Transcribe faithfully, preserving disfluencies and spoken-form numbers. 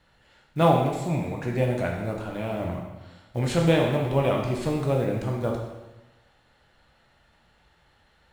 那我们父母之间的感情叫谈恋爱吗？我们身边有那么多两地分割的人，他们叫